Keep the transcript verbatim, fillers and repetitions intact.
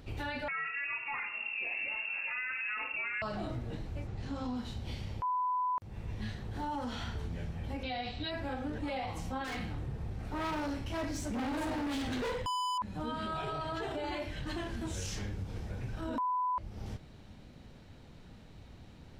Can I go? Gosh. Oh. Okay, no problem. Yeah, it's fine. Oh, can I just look at Oh, okay. Oh.